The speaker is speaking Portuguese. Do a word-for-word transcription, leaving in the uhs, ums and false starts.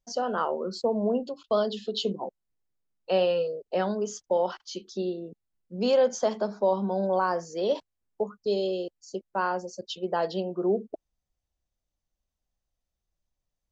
nacional. Eu sou muito fã de futebol. É, é um esporte que vira, de certa forma, um lazer, porque se faz essa atividade em grupo,